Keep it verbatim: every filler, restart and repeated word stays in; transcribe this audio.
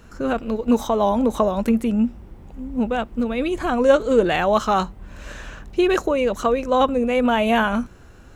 คือแบบหนูหนูขอร้องหนูขอร้องจริงๆหนูแบบหนูไม่มีทางเลือกอื่นแล้วอะค่ะพี่ไปคุยกับเขาอีกรอบนึงได้ไหมอะ